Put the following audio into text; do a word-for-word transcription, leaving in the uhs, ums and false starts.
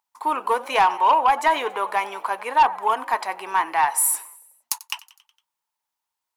Kul godhiambo wajayudo ga nyuka gi rabuon kata gi mandas.